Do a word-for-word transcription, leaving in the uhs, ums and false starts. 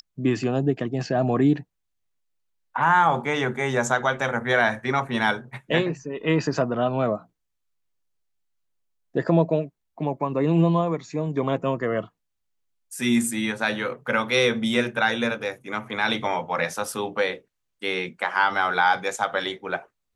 visiones de que alguien se va a morir. Ah, ok, ok, ya sé a cuál te refieres, a Destino Final. Ese, ese saldrá nueva. Es como, con- como cuando hay una nueva versión, yo me la tengo que ver. Sí, sí, o sea, yo creo que vi el tráiler de Destino Final y como por eso supe que, que ajá, me hablabas de esa película.